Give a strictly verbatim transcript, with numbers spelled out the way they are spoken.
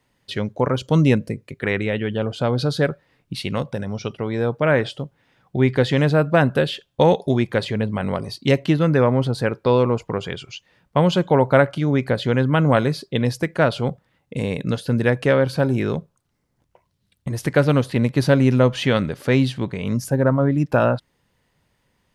correspondiente, que creería yo ya lo sabes hacer, y si no, tenemos otro video para esto. Ubicaciones Advantage o ubicaciones manuales. Y aquí es donde vamos a hacer todos los procesos. Vamos a colocar aquí ubicaciones manuales. En este caso eh, nos tendría que haber salido, en este caso nos tiene que salir la opción de Facebook e Instagram habilitadas.